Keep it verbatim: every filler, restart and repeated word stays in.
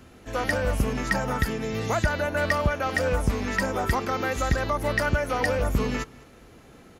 Whether they never weather face, fuck a nice, I never fuck a nice away.